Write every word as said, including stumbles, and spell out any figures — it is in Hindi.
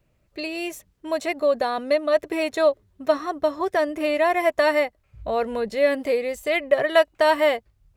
प्लीज़ मुझे गोदाम में मत भेजो। वहाँ बहुत अंधेरा रहता है और मुझे अंधेरे से डर लगता है।